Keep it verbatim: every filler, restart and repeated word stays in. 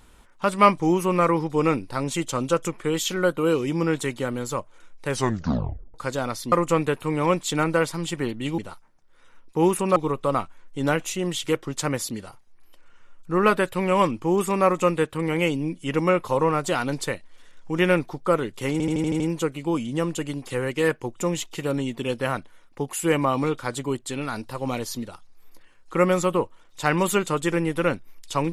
하지만 보우소나루 후보는 당시 전자투표의 신뢰도에 의문을 제기하면서 대선하지 않았습니다. 보우소나루 전 대통령은 지난달 삼십일 미국입니다. 보우소나루로 떠나 이날 취임식에 불참했습니다. 룰라 대통령은 보우소나루 전 대통령의 인, 이름을 거론하지 않은 채 우리는 국가를 개인적이고 이념적인 계획에 복종시키려는 이들에 대한 복수의 마음을 가지고 있지는 않다고 말했습니다. 그러면서도 잘못을 저지른 이들은 정